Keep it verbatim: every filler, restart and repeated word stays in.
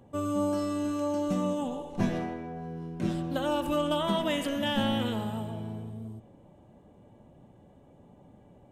Love will always love.